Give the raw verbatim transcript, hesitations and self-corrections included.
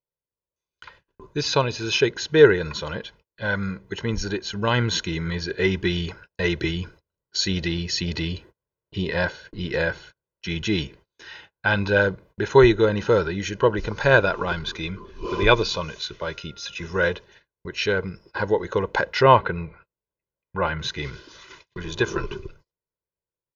This sonnet is a Shakespearean sonnet, um, which means that its rhyme scheme is A B, A B, C D, C D, E F, E F, G G. And uh, before you go any further, you should probably compare that rhyme scheme with the other sonnets by Keats that you've read, which um, have what we call a Petrarchan rhyme scheme, which is different.